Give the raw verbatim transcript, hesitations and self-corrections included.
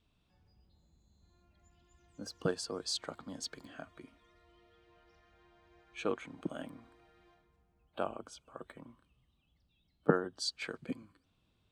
This place always struck me as being happy. Children playing, dogs barking, birds chirping,